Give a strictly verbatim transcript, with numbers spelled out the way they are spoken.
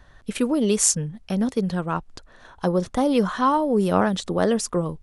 If you will listen and not interrupt, I will tell you how we orange dwellers grow.